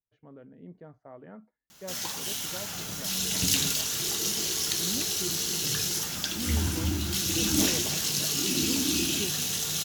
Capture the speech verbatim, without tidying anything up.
ulaşmalarına imkan sağlayan gerçeklere güzel çizgiler.